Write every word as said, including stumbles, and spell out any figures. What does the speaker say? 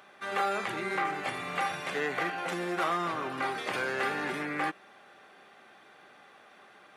एहतराम